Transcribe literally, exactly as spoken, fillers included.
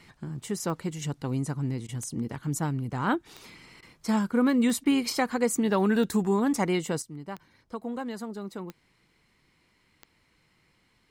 출석해 주셨다고 인사 건네주셨습니다. 감사합니다. 자, 그러면 뉴스픽 시작하겠습니다. 오늘도 두 분 자리해 주셨습니다. 더 공감 여성정치연구소